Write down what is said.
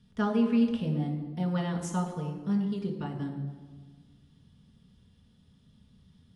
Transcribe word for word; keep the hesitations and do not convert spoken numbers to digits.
Dolly Reed came in and went out softly, unheeded by them.